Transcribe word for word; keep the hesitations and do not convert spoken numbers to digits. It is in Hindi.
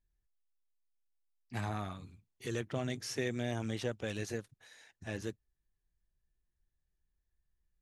हाँ, इलेक्ट्रॉनिक्स से मैं हमेशा पहले से एज ए